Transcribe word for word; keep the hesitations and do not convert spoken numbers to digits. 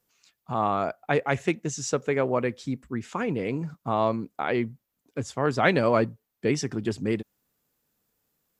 Uh, I, I think this is something I want to keep refining. Um, I, as far as I know, I basically just made